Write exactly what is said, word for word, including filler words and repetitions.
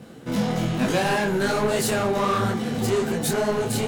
I got no wish I want to control what you